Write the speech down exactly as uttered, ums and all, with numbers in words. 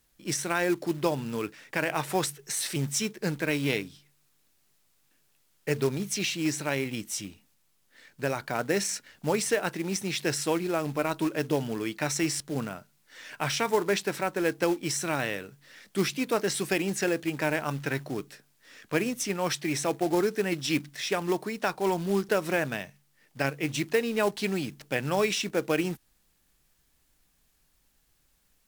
Israel cu Domnul, care a fost sfințit între ei. Edomiții și israeliții. De la Cades, Moise a trimis niște soli la împăratul Edomului ca să-i spună: așa vorbește fratele tău Israel, tu știi toate suferințele prin care am trecut. Părinții noștri s-au pogorât în Egipt și am locuit acolo multă vreme, dar egiptenii ne-au chinuit pe noi și pe părinții